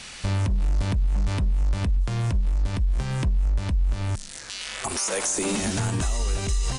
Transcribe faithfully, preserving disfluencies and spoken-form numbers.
I'm sexy and I know it.